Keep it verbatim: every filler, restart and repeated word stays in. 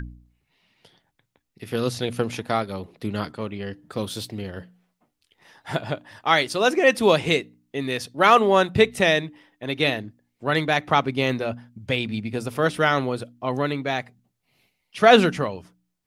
If you're listening from Chicago, do not go to your closest mirror. All right, so let's get into a hit in this. Round one, pick ten. And again, running back propaganda, baby, because the first round was a running back treasure trove.